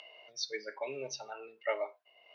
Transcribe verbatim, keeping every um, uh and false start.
свои законы и национальные права.